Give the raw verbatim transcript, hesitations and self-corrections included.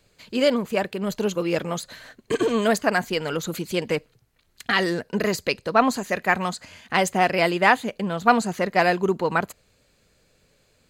y denunciar que nuestros gobiernos no están haciendo lo suficiente al respecto. Vamos a acercarnos a esta realidad, nos vamos a acercar al grupo Marcha